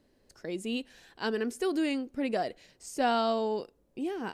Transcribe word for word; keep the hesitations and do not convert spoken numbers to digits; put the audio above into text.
crazy. Um, and I'm still doing pretty good. So yeah,